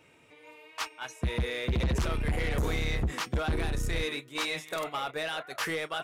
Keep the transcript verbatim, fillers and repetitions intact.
I said, yeah, Soaker here to win. Do I gotta say it again? Stole my bet out the crib. I